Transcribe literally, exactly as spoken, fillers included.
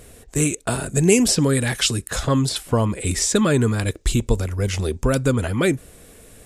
They uh, the name Samoyed actually comes from a semi-nomadic people that originally bred them, and I might